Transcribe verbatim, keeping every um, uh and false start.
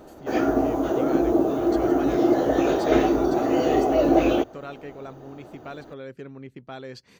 que hay con las municipales, con las elecciones municipales